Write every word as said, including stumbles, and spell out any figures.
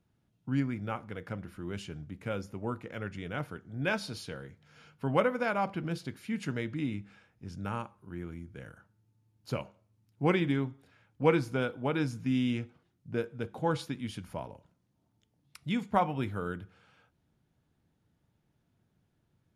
really not going to come to fruition, because the work, energy, and effort necessary for whatever that optimistic future may be is not really there. So what do you do? What is the what is the the, the course that you should follow? You've probably heard